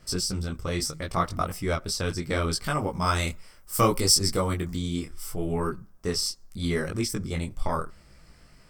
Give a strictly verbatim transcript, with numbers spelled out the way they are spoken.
systems in place, like I talked about a few episodes ago, is kind of what my focus is going to be for this year, at least the beginning part.